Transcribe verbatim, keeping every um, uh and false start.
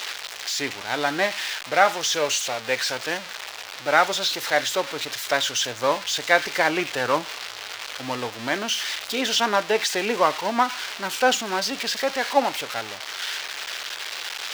Σίγουρα. Αλλά ναι, μπράβο σε όσους το αντέξατε. Μπράβο σας και ευχαριστώ που έχετε φτάσει ως εδώ, σε κάτι καλύτερο ομολογουμένως, και ίσως αν αντέξετε λίγο ακόμα να φτάσουμε μαζί και σε κάτι ακόμα πιο καλό.